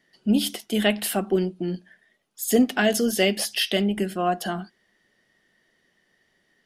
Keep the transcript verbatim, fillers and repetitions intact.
Nicht direkt verbunden, sind also selbstständige Wörter.